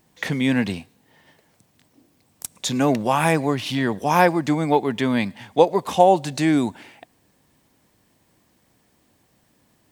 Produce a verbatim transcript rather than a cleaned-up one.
community, to know why we're here, why we're doing what we're doing, what we're called to do.